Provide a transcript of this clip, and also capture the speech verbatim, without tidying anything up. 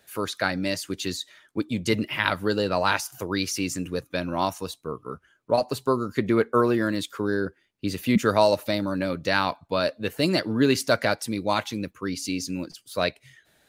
first guy miss, which is what you didn't have really the last three seasons with Ben Roethlisberger. Roethlisberger could do it earlier in his career. He's a future Hall of Famer, no doubt. But the thing that really stuck out to me watching the preseason was, was like,